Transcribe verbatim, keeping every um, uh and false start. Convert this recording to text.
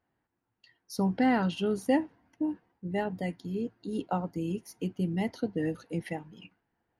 Son père, Joseph Verdaguer I Ordeix, était maître d'œuvre et fermier.